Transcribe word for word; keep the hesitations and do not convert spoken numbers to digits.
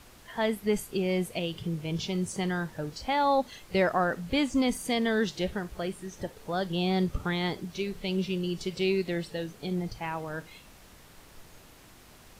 Because this is a convention center hotel, there are business centers, different places to plug in, print, do things you need to do. There's those in the tower.